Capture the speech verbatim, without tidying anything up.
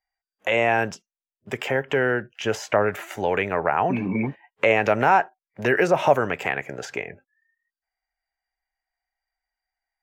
and the character just started floating around. Mm-hmm. And I'm not... There is a hover mechanic in this game.